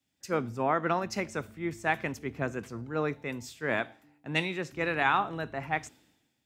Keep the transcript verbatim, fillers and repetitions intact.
to absorb. It only takes a few seconds because it's a really thin strip. And then you just get it out and let the hex